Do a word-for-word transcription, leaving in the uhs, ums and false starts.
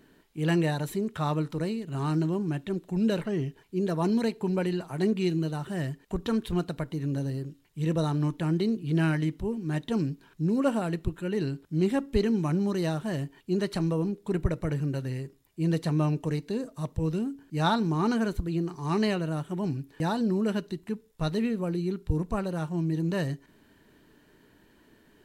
இலங்கை அரசின் காவல்துறை, இராணுவம் மற்றும் குண்டர்கள் இந்த வன்முறை கும்பலில் அடங்கியிருந்ததாக குற்றம் சுமத்தப்பட்டிருந்தது. இருபதாம் நூற்றாண்டின் இன அழிப்பு மற்றும் நூலக அழிப்புகளில் மிக பெரும் வன்முறையாக இந்த சம்பவம் குறிப்பிடப்படுகின்றது. இந்த சம்பவம் குறித்து அப்போது யாழ் மாநகர சபையின் ஆணையாளராகவும் யாழ் நூலகத்திற்கு பதவி வழியில் பொறுப்பாளராகவும் இருந்த